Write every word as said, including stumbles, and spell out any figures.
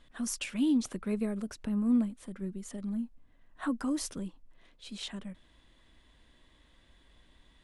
How strange the graveyard looks by moonlight, said Ruby suddenly. How ghostly. She shuddered.